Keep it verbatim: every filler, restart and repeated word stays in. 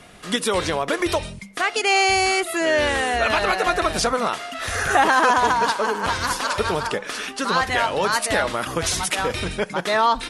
月曜オリジンはベンビーとさきです。待って待って待って待って喋るな喋るなちょっと待ってけちょっと待ってけ落ち着けよお前落ち着け待てよ